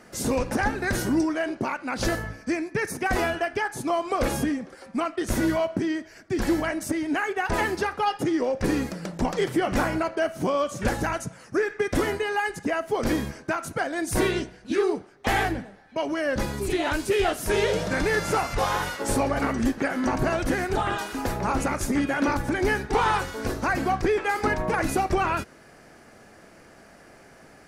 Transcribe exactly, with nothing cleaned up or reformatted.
So tell this ruling partnership, in this guy there gets no mercy. Not the C O P, the U N C, neither N J A C or T O P. But if you line up the first letters, read between the lines carefully. That's spelling C U N. But wait, T and T S C, then it's up. So when I meet them a pelting, as I see them a flinging, I go beat them with guys up.